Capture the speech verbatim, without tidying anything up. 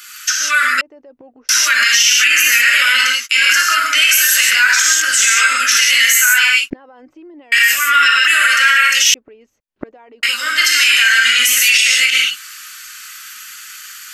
Uite-te pokušaj. E në këtë kontekst është e gatshme të zgjerojë mbështetjen e saj në avancimin e reformave prioritare të Shqipërisë. Kryetari i Kuvendit Meta dhe Ministri i Shtetit